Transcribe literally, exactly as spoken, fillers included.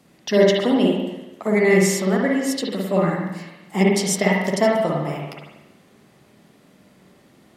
George Clooney organized celebrities to perform and to staff the telephone bank.